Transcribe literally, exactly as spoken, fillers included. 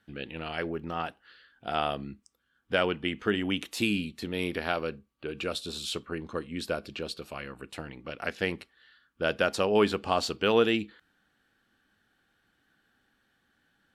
You know, I would not, um, that would be pretty weak tea to me to have a, a justice of the Supreme Court use that to justify overturning. But I think that that's always a possibility.